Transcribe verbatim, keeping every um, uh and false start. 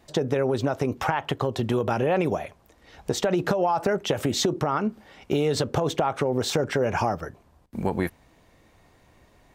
There was nothing practical to do about it anyway. The study co-author, Jeffrey Supran, is a postdoctoral researcher at Harvard. What we've